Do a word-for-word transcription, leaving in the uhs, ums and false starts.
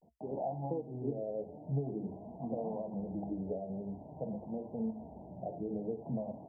I'm going to be uh, moving, so I'm going to be resigning from the commission at the end of this month.